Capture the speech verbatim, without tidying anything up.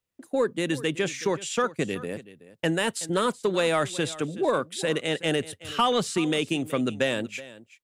court did is they just short-circuited it, and that's not the way our system works, and, and, and it's policy-making from the bench